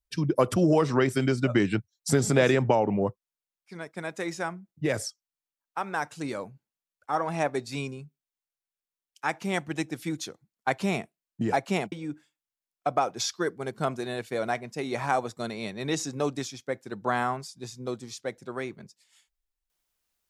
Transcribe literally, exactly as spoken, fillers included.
two a two horse race in this division, Cincinnati and Baltimore. Can I can I tell you something? Yes. I'm not Cleo. I don't have a genie. I can't predict the future. I can't. Yeah. I can't tell you about the script when it comes to the N F L, and I can tell you how it's going to end. And this is no disrespect to the Browns. This is no disrespect to the Ravens.